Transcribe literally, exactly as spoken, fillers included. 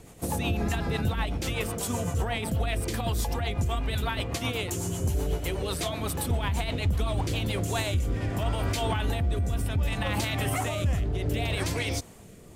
See nothing like this. Two brains, West Coast, straight bumping like this. It was almost two, I had to go anyway. But before I left, it was something I had to say. Your daddy rich.